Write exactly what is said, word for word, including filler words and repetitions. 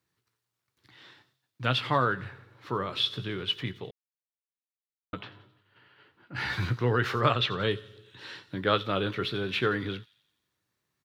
That's hard for us to do as people. Glory for us, right? And God's not interested in sharing his